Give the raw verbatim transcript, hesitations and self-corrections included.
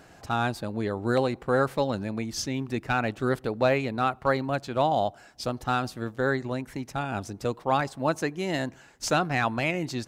Times when we are really prayerful and then we seem to kind of drift away and not pray much at all, sometimes for very lengthy times, until Christ once again somehow manages